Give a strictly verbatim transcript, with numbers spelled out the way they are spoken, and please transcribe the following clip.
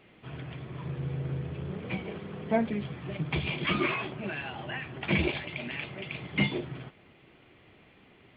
Panties. Well, that was